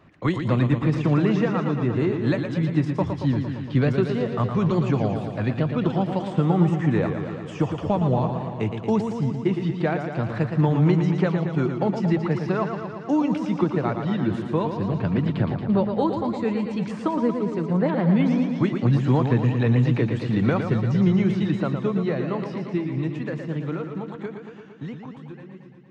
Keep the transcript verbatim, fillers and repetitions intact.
Oui, dans les dépressions légères à modérées, l'activité sportive qui va associer un peu d'endurance avec un peu de renforcement musculaire sur trois mois est aussi efficace qu'un traitement médicamenteux antidépresseur ou une psychothérapie. Le sport, c'est donc un médicament. Bon, autre anxiolytique sans effet secondaire, la musique. Oui, on dit souvent que la, la musique adoucit les mœurs, elle diminue aussi les symptômes liés à l'anxiété. Une étude assez rigolote montre que l'écoute de la musique...